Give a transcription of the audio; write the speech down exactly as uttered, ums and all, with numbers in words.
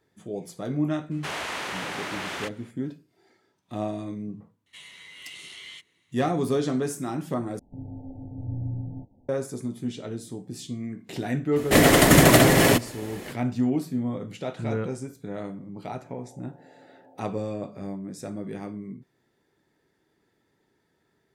vor zwei Monaten. Ich habe mich schwer gefühlt. Ähm, ja, wo soll ich am besten anfangen? Also, da ist das natürlich alles so ein bisschen kleinbürgerlich, nicht so grandios, wie man im Stadtrat ja. da sitzt, ja, im Rathaus. Ne? Aber ähm, ich sag mal, wir haben